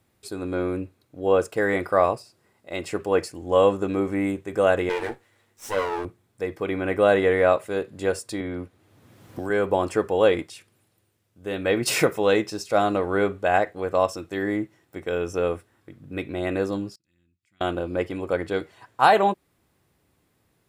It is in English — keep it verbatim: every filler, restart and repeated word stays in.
to the Moon was Karrion Kross, and Triple H loved the movie The Gladiator, so they put him in a gladiator outfit just to rib on Triple H. Then maybe Triple H is trying to rib back with Austin Theory because of McMahonisms, trying to make him look like a joke. I don't